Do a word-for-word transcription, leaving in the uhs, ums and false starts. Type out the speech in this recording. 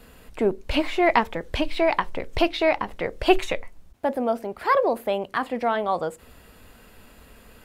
drew picture after picture after picture after picture. But the most incredible thing after drawing all those